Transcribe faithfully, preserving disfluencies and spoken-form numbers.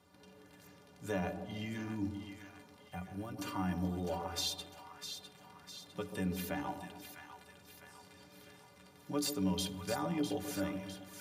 that you at one time lost, but then found? What's the most valuable thing